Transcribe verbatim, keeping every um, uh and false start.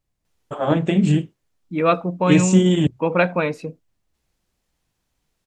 Aham, entendi. E eu acompanho Esse, com frequência.